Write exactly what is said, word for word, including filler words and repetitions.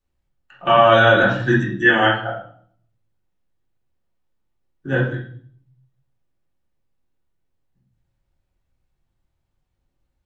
اه لا لا دي, دي معاك حق. لا فكرة.